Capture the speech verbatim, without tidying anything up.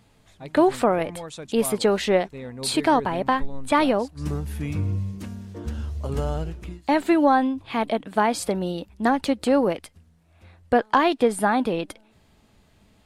Go for it， 意思就是去告白吧，加油。Everyone had advised me not to do it, but I designed it